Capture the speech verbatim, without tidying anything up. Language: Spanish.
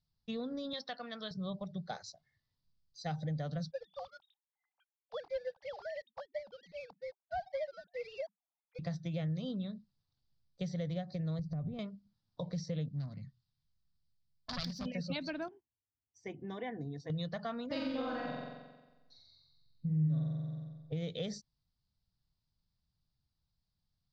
Si un niño está caminando desnudo por tu casa, o sea, frente a otras personas, que castigue al niño, que se le diga que no está bien o que se le ignore. Ah, ¿que se le qué, perdón? Se ignore al niño. O sea, el niño está caminando. Se ignore. No. Eh, es